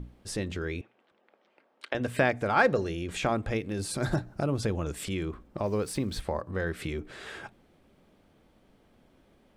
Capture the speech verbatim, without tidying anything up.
this injury. And the fact that I believe Sean Payton is, I don't want to say one of the few, although it seems far, very few.